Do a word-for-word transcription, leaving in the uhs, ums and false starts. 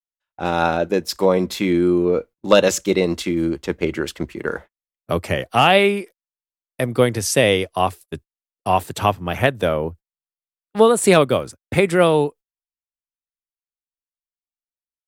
uh, that's going to let us get into to Pedro's computer. Okay, I am going to say off the off the top of my head, though. Well, let's see how it goes. Pedro